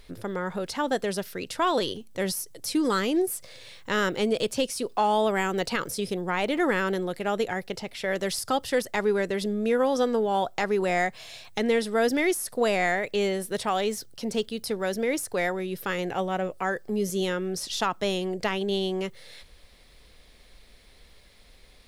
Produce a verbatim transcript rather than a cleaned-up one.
from our hotel that there's a free trolley. There's two lines um, and it takes you all around the town. So you can ride it around and look at all the architecture. There's sculptures everywhere. There's murals on the wall everywhere. And there's Rosemary Square is the trolleys can take you to Rosemary Square where you find a lot of art museums, shopping, dining.